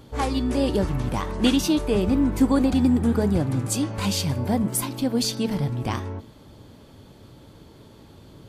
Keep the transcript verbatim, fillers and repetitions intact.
한림대역입니다. 내리실 때에는 두고 내리는 물건이 없는지 다시 한번 살펴보시기 바랍니다.